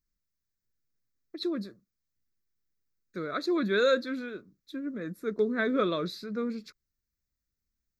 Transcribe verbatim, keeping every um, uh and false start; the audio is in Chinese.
而且我觉对，而且我觉得就是就是每次公开课老师都是